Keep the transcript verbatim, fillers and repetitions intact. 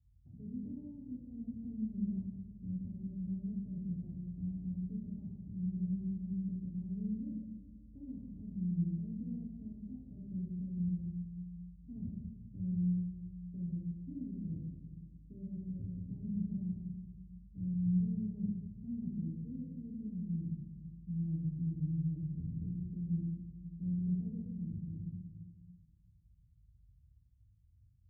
デジタルマーケットの社内で、えー、最近頑張ってること、えー、新しいこと、えー、何でも話していくタイミングとの朝のリボンフローを使ってお送りしています。はい。えー、っと、本日じゅうがつなのかから、えー、来年のさんがつじゅういちにちまでの長いですね、長いですね。いち、に、えー、ごかげつかんですね。